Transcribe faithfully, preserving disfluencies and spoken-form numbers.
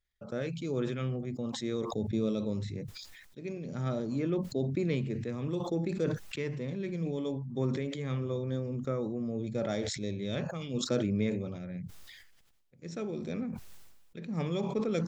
पता है कि ओरिजिनल मूवी कौन सी है और कॉपी वाला कौन सी है। लेकिन हाँ, ये लोग कॉपी नहीं कहते, हम लोग कॉपी कर कहते हैं, लेकिन वो लोग बोलते हैं कि हम लोग ने उनका वो मूवी का राइट्स ले लिया है, हम उसका रीमेक बना रहे हैं, ऐसा बोलते हैं ना। लेकिन हम लोग को तो लगता